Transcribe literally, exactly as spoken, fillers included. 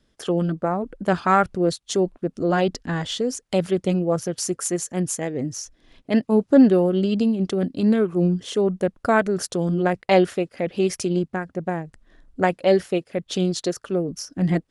thrown about. The hearth was choked with light ashes. Everything was at sixes and sevens. An open door leading into an inner room showed that Cardlestone, like Elphick, had hastily packed the bag. Like Elphick, had changed his clothes and had